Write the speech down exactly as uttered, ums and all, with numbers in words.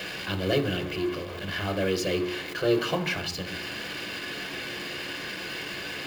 and the Lamannite people, and how there is a clear contrast in